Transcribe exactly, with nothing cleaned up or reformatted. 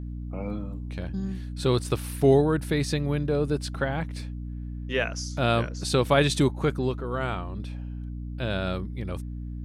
Oh. Okay. Mm. So it's the forward-facing window that's cracked? Yes. Um, yes. So if I just do a quick look around, uh, you know,